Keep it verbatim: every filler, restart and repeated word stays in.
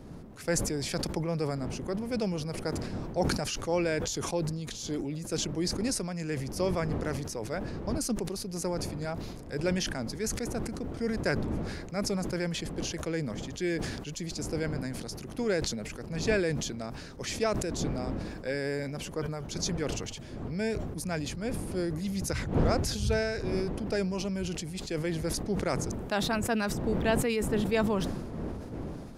kwestie światopoglądowe na przykład, bo wiadomo, że na przykład okna w szkole, czy chodnik, czy ulica, czy boisko nie są ani lewicowe, ani prawicowe. One są po prostu do załatwienia dla mieszkańców. Jest kwestia tylko priorytetów, na co nastawiamy się w pierwszej kolejności. Czy rzeczywiście stawiamy na infrastrukturę, czy na przykład na zieleń, czy na oświatę, czy na, e, na przykład na przedsiębiorczość. My uznaliśmy w Gliwicach akurat, że tutaj możemy rzeczywiście wejść we współpracę. Ta szansa na współpracę jest też w Jaworznie.